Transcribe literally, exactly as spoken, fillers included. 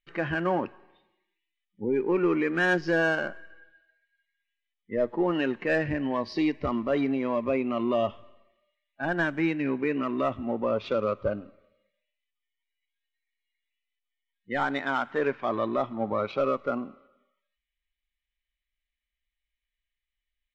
الكهنوت ويقولوا لماذا يكون الكاهن وسيطا بيني وبين الله؟ أنا بيني وبين الله مباشرة، يعني أعترف على الله مباشرة